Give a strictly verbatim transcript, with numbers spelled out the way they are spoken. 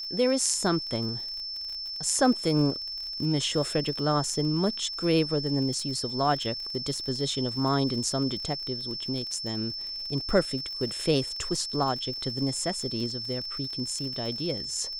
There is something, something, Monsieur Frederick Larsen, much graver than the misuse of logic, the disposition of mind in some detectives which makes them, in perfect good faith, twist logic to the necessities of their preconceived ideas.